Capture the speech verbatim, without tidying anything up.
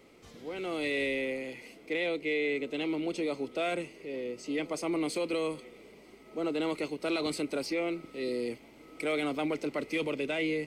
Bueno, eh, creo que, que tenemos mucho que ajustar. Eh, si bien pasamos nosotros, bueno, tenemos que ajustar la concentración. Eh, creo que nos dan vuelta el partido por detalle.